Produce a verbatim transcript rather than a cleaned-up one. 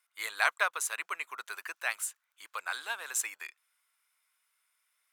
என் லேப்டாப்பை சரி பண்ணி கொடுத்ததுக்கு தேங்க்ஸ். இப்ப நல்லா வேலை செய்யுது.